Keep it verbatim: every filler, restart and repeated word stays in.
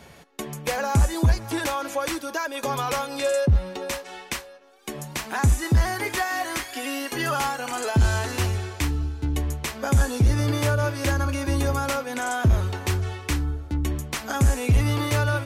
Girl, I've been waiting on for you to tell me come along, yeah. I see many try to keep you out of my life, but when you're giving me your love, then I'm giving you my love now. And when you're giving me your love,